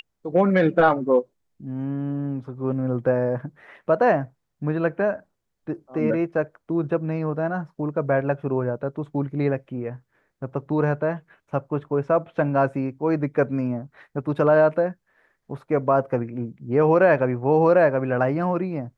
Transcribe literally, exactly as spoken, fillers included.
सुकून मिलता है हमको। हम्म सुकून मिलता है। पता है, मुझे लगता है ते, हाँ भाई। तेरे चक तू जब नहीं होता है ना, स्कूल का बैड लक शुरू हो जाता है। तू स्कूल के लिए लकी है। जब तक तू रहता है सब कुछ, कोई सब चंगासी, कोई दिक्कत नहीं है। जब तू चला जाता है उसके बाद कभी ये हो रहा है, कभी वो हो रहा है, कभी लड़ाइयाँ हो रही हैं।